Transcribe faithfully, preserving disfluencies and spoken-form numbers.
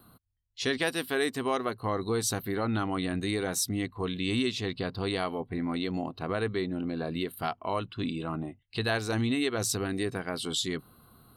شرکت فریتبار و کارگو سفیران نماینده رسمی کلیه شرکت‌های هواپیمایی معتبر بین‌المللی فعال تو ایرانه که در زمینه بسته‌بندی تخصصی